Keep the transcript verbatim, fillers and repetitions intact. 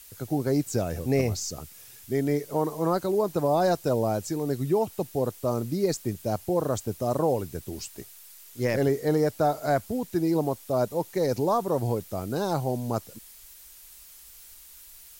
kuinka itse aiheuttamassaan. Niin, niin on, on aika luontevaa ajatella, että silloin niin johtoportaan viestintää porrastetaan roolitetusti. Yep. Eli, eli että Putin ilmoittaa, että okei, että Lavrov hoitaa nämä hommat,